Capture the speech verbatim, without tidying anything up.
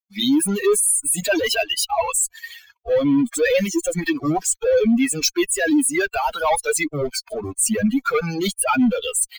Wesen ist, sieht er lächerlich aus. Und so ähnlich ist das mit den Obstbäumen. Die sind spezialisiert darauf, dass sie Obst produzieren. Die können nichts anderes.